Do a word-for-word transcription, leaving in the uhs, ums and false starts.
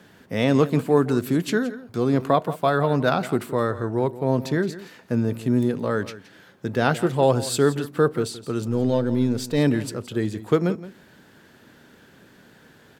And looking forward to the future, building a proper fire hall in Dashwood for our heroic volunteers and the community at large. The Dashwood Hall has served its purpose, but is no longer meeting the standards of today's equipment,